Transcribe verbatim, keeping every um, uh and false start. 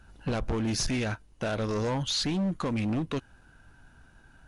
La policía tardó cinco minutos